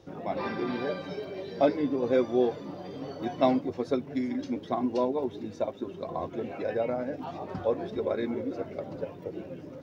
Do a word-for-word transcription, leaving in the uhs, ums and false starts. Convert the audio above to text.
पानी गई है और ये जो है वो जितना उनकी फसल की नुकसान हुआ होगा उसके हिसाब से उसका आकलन किया जा रहा है और उसके बारे में भी सरकार विचार कर रही है।